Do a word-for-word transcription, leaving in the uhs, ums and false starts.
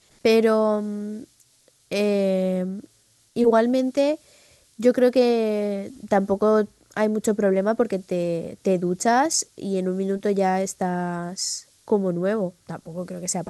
Pero mm, em, igualmente yo creo que tampoco hay mucho problema porque te, te duchas y en un minuto ya estás como nuevo. Tampoco creo que sea